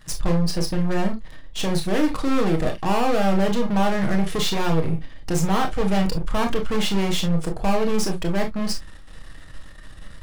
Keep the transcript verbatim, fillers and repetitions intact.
as Poems has been read, shows very clearly that all our alleged modern artificiality does not prevent a prompt appreciation of the qualities of directness